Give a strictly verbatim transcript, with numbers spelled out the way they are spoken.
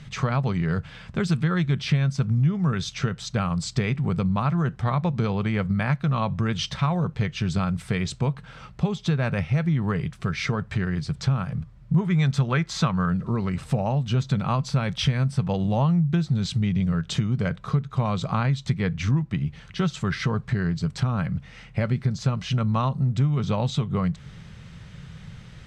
travel year, there's a very good chance of numerous trips downstate with a moderate probability of Mackinac Bridge Tower pictures on Facebook posted at a heavy rate for short periods of time. Moving into late summer and early fall, just an outside chance of a long business meeting or two that could cause eyes to get droopy just for short periods of time. Heavy consumption of Mountain Dew is also going to